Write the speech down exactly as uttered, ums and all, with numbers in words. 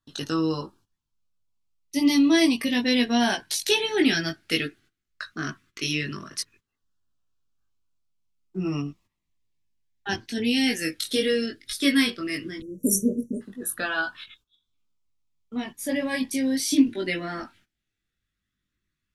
けど、いちねんまえに比べれば聞けるようにはなってるかなっていうのは、うん。あ、とりあえず聞ける、聞けないとね、何もですから、まあ、それは一応進歩では